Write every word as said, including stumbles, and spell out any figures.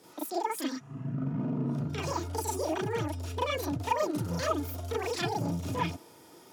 the speed of the Messiah. Now here, it is just you and the world, the mountain, the wind, the elements, and what we carry with you, Lord.